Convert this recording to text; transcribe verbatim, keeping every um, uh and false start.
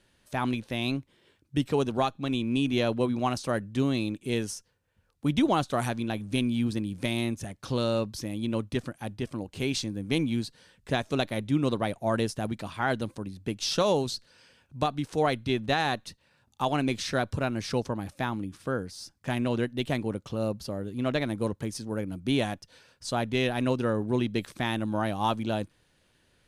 family thing, because with the Rock Money Media, what we want to start doing is we do want to start having like venues and events at clubs and, you know, different at different locations and venues, because I feel like I do know the right artists that we could hire them for these big shows. But before I did that, I want to make sure I put on a show for my family first, because I know they can't go to clubs, or, you know, they're going to go to places where they're going to be at. So I did. I know they're a really big fan of Mariah Avila.